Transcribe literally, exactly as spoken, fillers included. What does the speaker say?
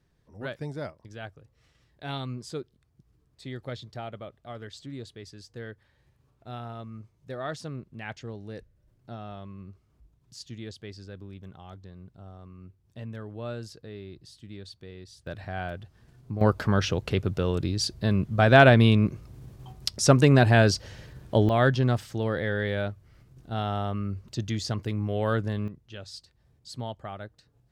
Work right. things out. Exactly. Um, so to your question, Todd, about are there studio spaces, there um, there are some natural lit um, studio spaces, I believe, in Ogden. Um, and there was a studio space that had more commercial capabilities. And by that, I mean something that has a large enough floor area um, to do something more than just small product.